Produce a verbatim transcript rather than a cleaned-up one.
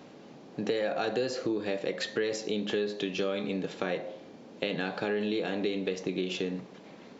There are others who have expressed interest to join in the fight and are currently under investigation.